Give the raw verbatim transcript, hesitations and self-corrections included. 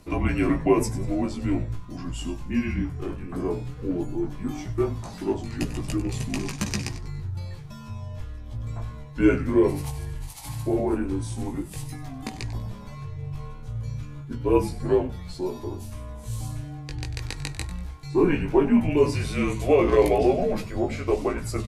Давление Рыбацким мы возьмем, уже все отмерили, один грамм молотого перчика, сразу четко промастуем. пять грамм поваренной соли, пятнадцать грамм сахара. Смотрите, пойдет у нас здесь два грамма лаврушки, вообще там по рецепту